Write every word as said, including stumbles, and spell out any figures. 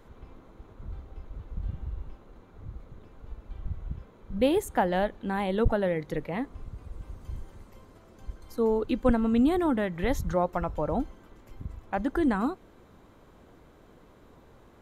Base colour நான் yellow colour எடுத்திருக்கேன். So இப்போ நம்ம மினியனோட ட்ரெஸ் ட்ரா பண்ண போகிறோம். அதுக்கு நான்